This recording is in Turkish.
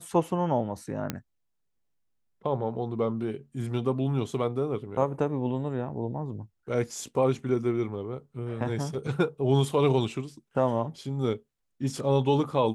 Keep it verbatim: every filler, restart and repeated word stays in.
sosunun olması yani. Tamam, onu ben bir İzmir'de bulunuyorsa ben denerim ya. Tabii tabii bulunur ya. Bulunmaz mı? Belki sipariş bile edebilirim eve. Ee, neyse. Bunu sonra konuşuruz. Tamam. Şimdi İç Anadolu kaldı.